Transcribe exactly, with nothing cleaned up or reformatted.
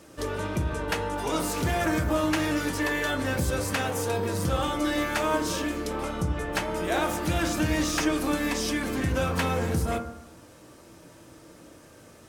Скверы полны людей, а мне все снятся бездонные очи. Я в каждой ищу твои черты, давай знак.